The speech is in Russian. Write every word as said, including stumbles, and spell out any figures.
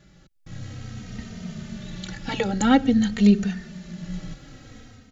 Алена Апина клипы.